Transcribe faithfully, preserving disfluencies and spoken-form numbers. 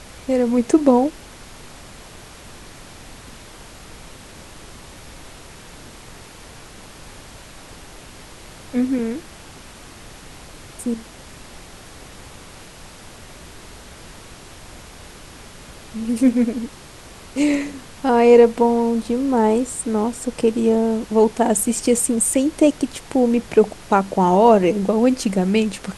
Era muito bom. Uhum. Sim. Ah, era bom demais. Nossa, eu queria voltar a assistir assim, sem ter que, tipo, me preocupar com a hora, igual antigamente,